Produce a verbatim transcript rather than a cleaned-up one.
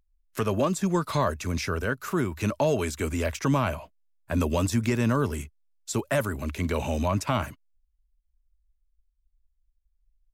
For the ones who work hard to ensure their crew can always go the extra mile, and the ones who get in early so everyone can go home on time.